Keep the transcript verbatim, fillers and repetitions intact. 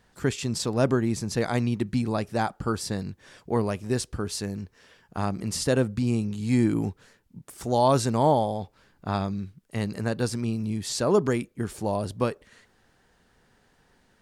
Christian celebrities and say, I need to be like that person or like this person, um, instead of being you, flaws and all. Um, and, and that doesn't mean you celebrate your flaws, but